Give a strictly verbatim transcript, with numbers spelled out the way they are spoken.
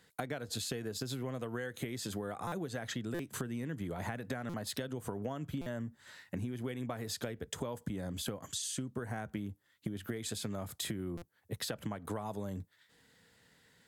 I got to just say this. This is one of the rare cases where I was actually late for the interview. I had it down in my schedule for one p.m. and he was waiting by his Skype at twelve p.m. So I'm super happy he was gracious enough to accept my groveling.